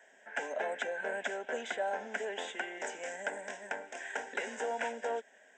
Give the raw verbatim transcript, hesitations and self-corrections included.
我熬着这悲伤的时间，连做梦都